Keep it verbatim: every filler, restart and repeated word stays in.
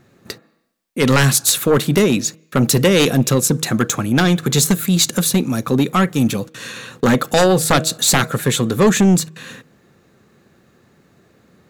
It lasts forty days, from today until September twenty-ninth, which is the feast of Saint Michael the Archangel. Like all such sacrificial devotions,